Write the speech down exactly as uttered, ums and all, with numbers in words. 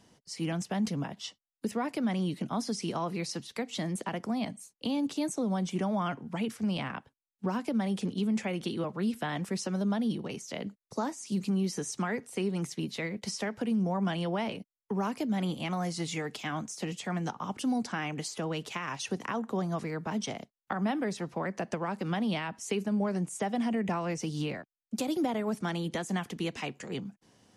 so you don't spend too much. With Rocket Money, you can also see all of your subscriptions at a glance and cancel the ones you don't want right from the app. Rocket Money can even try to get you a refund for some of the money you wasted. Plus, you can use the Smart Savings feature to start putting more money away. Rocket Money analyzes your accounts to determine the optimal time to stow away cash without going over your budget. Our members report that the Rocket Money app saved them more than seven hundred dollars a year. Getting better with money doesn't have to be a pipe dream.